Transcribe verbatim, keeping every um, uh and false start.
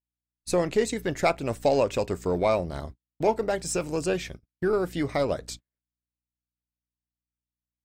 So in case you've been trapped in a fallout shelter for a while now, welcome back to Civilization. Here are a few highlights.